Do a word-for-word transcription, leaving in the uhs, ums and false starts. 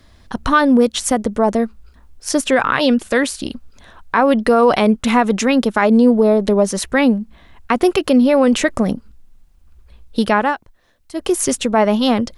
Upon which said the brother, "Sister, I am thirsty. I would go and have a drink if I knew where there was a spring. I think I can hear one trickling." He got up, took his sister by the hand,